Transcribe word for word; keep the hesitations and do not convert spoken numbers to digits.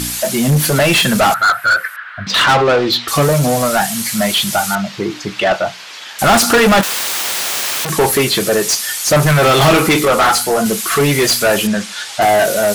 the information about that book, and Tableau's pulling all of that information dynamically together. And that's pretty much a simple feature, but it's something that a lot of people have asked for in the previous version of uh, uh,